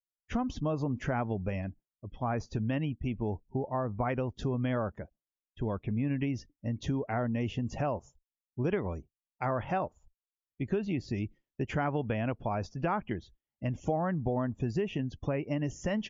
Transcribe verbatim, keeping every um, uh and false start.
Trump's Muslim travel ban applies to many people who are vital to America, to our communities, and to our nation's health. Literally, our health. Because, you see, the travel ban applies to doctors, and foreign-born physicians play an essential